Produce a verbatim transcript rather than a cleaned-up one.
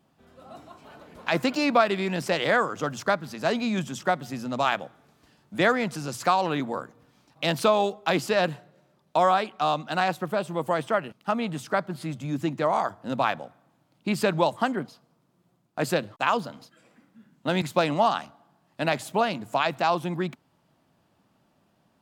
I think he might have even said errors or discrepancies. I think he used discrepancies in the Bible. Variance is a scholarly word. And so I said, all right, um, and I asked Professor before I started, how many discrepancies do you think there are in the Bible? He said, well, hundreds. I said, thousands. Let me explain why. And I explained five thousand Greek